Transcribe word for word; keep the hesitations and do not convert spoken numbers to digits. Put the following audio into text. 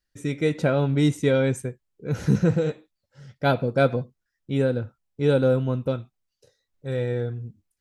Sí que echaba un vicio ese. Capo, capo. Ídolo. Ídolo de un montón. Eh,